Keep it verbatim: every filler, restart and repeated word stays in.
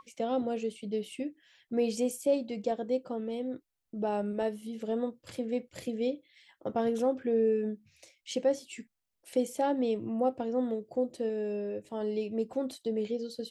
et cetera. Moi, je suis dessus, mais j'essaye de garder quand même bah, ma vie vraiment privée, privée. Euh, Par exemple, euh, je sais pas si tu fais ça, mais moi, par exemple, mon compte, euh, enfin, les, mes comptes de mes réseaux sociaux,